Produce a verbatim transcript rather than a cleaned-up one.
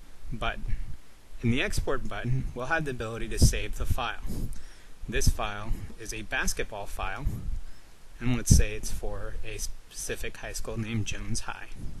button. And the export button will have the ability to save the file. This file is a basketball file, and let's say it's for a specific high school named Jones High.